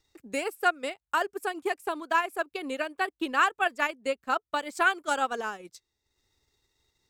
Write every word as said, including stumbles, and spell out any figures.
देशसभमे अल्पसङ्ख्यक समुदायसभकेँ निरन्तर किनार पर जाइत देखब परेशान करयवला अछि।